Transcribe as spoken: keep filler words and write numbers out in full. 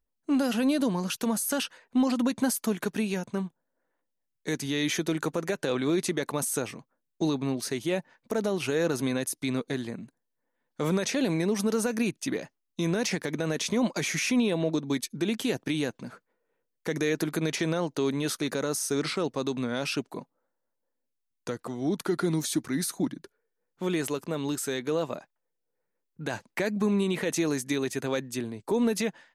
«Даже не думала, что массаж может быть настолько приятным». «Это я еще только подготавливаю тебя к массажу», — улыбнулся я, продолжая разминать спину Эллен. «Вначале мне нужно разогреть тебя, иначе, когда начнем, ощущения могут быть далеки от приятных. Когда я только начинал, то несколько раз совершал подобную ошибку». «Так вот как оно все происходит», — влезла к нам лысая голова. Да, как бы мне не хотелось делать это в отдельной комнате,